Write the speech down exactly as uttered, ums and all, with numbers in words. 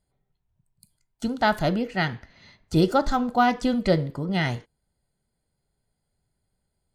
Chúng ta phải biết rằng chỉ có thông qua chương trình của Ngài,